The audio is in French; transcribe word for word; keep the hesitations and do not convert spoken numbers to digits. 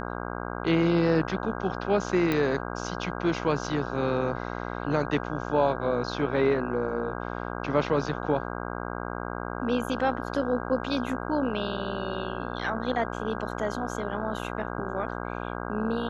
Et euh, du coup, pour toi, c'est euh, si tu peux choisir euh, l'un des pouvoirs euh, surréels, euh, tu vas choisir quoi? Mais c'est pas pour te recopier du coup, mais en vrai, la téléportation, c'est vraiment un super pouvoir. Mais